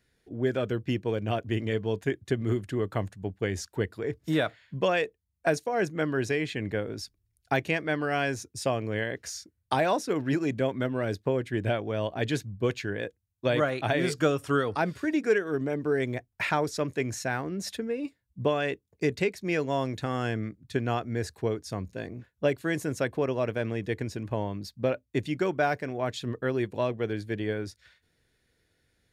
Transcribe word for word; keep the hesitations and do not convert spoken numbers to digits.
with other people and not being able to, to move to a comfortable place quickly. Yeah. But as far as memorization goes, I can't memorize song lyrics. I also really don't memorize poetry that well. I just butcher it. Like, right. I, you just go through. I'm pretty good at remembering how something sounds to me, but it takes me a long time to not misquote something. Like, for instance, I quote a lot of Emily Dickinson poems, but if you go back and watch some early Vlogbrothers videos,